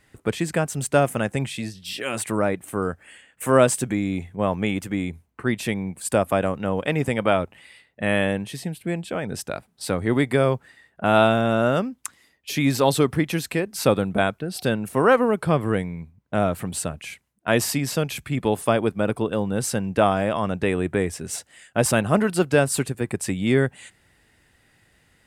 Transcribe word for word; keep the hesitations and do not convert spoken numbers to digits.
But she's got some stuff, and I think she's just right for for us to be, well, me to be preaching stuff I don't know anything about. And she seems to be enjoying this stuff. So here we go. Um, she's also a preacher's kid, Southern Baptist, and forever recovering uh, from such. I see such people fight with medical illness and die on a daily basis. I sign hundreds of death certificates a year.